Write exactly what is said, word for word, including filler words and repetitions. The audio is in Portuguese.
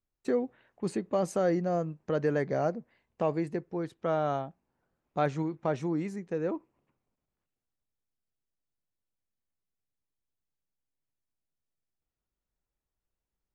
Se eu consigo passar aí na, para delegado, talvez depois para para ju, pra juiz, entendeu?